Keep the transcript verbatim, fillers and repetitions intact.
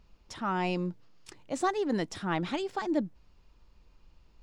time. It's not even the time. How do you find the